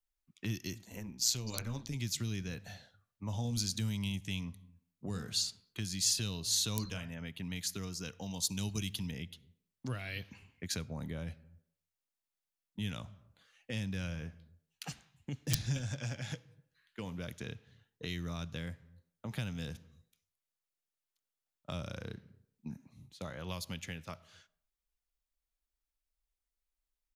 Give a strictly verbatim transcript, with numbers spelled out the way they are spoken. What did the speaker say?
It, it, and so I don't think it's really that Mahomes is doing anything worse, because he's still so dynamic and makes throws that almost nobody can make. Right. Except one guy. You know. And uh, going back to A-Rod there, I'm kind of a... Uh, sorry, I lost my train of thought.